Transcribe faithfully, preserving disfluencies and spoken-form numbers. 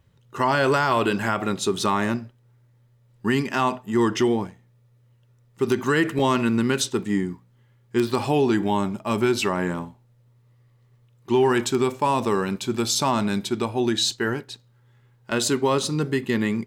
Cry aloud, inhabitants of Zion. Ring out your joy. For the great one in the midst of you is the Holy One of Israel. Glory to the Father, and to the Son, and to the Holy Spirit, as it was in the beginning,